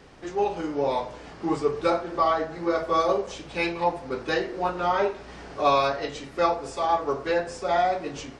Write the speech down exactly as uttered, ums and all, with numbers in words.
individual who uh, who was abducted by a U F O. She came home from a date one night uh, and she felt the side of her bed sag, and she